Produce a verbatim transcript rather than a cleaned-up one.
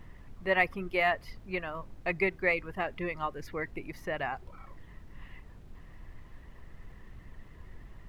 that I can get, you know, a good grade without doing all this work that you've set up.